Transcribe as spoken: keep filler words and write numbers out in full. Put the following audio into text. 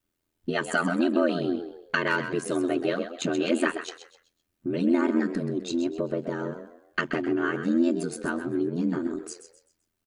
Ja sa ho nebojím a rád by som vedel, čo je zač. Mlynár na to nič nepovedal a tak mladinec zostal v mlyne na noc.